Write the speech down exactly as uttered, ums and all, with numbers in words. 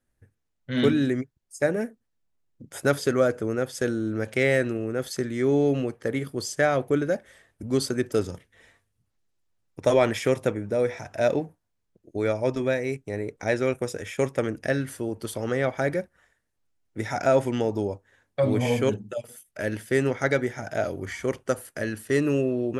امم. كل مئة سنة في نفس الوقت ونفس المكان ونفس اليوم والتاريخ والساعة وكل ده، الجثة دي بتظهر. وطبعا الشرطة بيبدأوا يحققوا ويقعدوا بقى ايه، يعني عايز اقول لك مثلا الشرطة من ألف وتسعمية وحاجة بيحققوا في الموضوع، يا نهار ابيض. والشرطة في ألفين وحاجة بيحققوا، والشرطة في ألفين